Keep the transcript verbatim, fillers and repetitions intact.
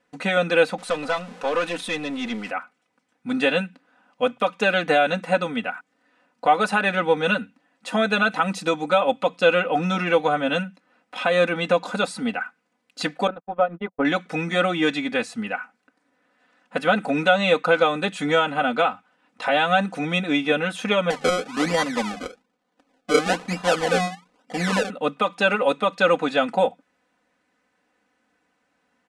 국회의원들의 속성상 벌어질 수 있는 일입니다. 문제는 엇박자를 대하는 태도입니다. 과거 사례를 보면은 청와대나 당 지도부가 엇박자를 억누르려고 하면은 파열음이 더 커졌습니다. 집권 후반기 권력 붕괴로 이어지기도 했습니다. 하지만 공당의 역할 가운데 중요한 하나가 다양한 국민 의견을 수렴해서 논의하는 겁니다. 이렇게 하면은 국민은 엇박자를 엇박자로 보지 않고